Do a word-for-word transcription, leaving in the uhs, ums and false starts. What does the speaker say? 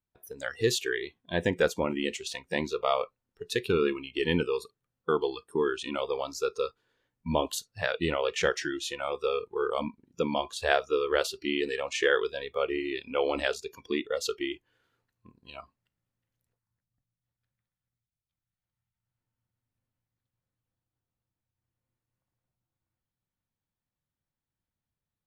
in their history. And I think that's one of the interesting things about, particularly when you get into those herbal liqueurs, you know, the ones that the monks have, you know, like chartreuse, you know, the where um, the monks have the recipe and they don't share it with anybody, and no one has the complete recipe, you know.